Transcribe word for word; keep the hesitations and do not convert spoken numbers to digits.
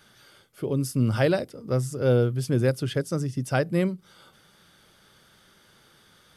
für uns ein Highlight. Das äh, wissen wir sehr zu schätzen, dass sich die Zeit nehmen.